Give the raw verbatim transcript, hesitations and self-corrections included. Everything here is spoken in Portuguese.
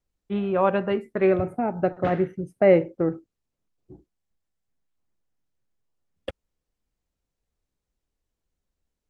e Hora da Estrela, sabe? Da Clarice Lispector.